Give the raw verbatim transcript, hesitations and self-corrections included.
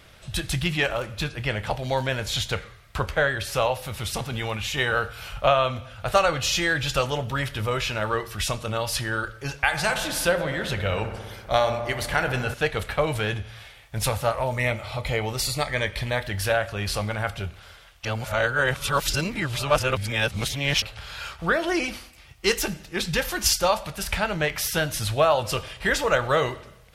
to, to give you, a, just, again, a couple more minutes just to prepare yourself if there's something you want to share. Um, I thought I would share just a little brief devotion I wrote for something else here. It was actually several years ago. Um, it was kind of in the thick of COVID. And so I thought, oh man, okay, well this is not going to connect exactly, so I'm going to have to... Really? It's a, it's different stuff, but this kind of makes sense as well. And so here's what I wrote.